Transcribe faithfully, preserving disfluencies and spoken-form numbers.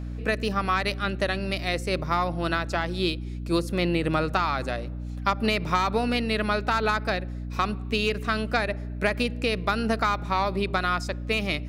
प्रति हमारे अंतरंग में ऐसे भाव होना चाहिए कि उसमें निर्मलता आ जाए। अपने भावों में निर्मलता लाकर हम तीर्थंकर प्रकृति के बंध का भाव भी बना सकते हैं